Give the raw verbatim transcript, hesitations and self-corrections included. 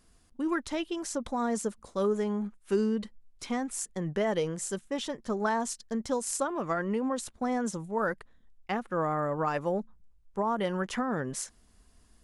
We were taking supplies of clothing, food, tents, and bedding sufficient to last until some of our numerous plans of work, after our arrival, brought in returns.